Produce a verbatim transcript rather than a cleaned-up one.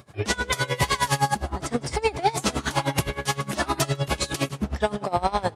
천천히 돼. 그런 건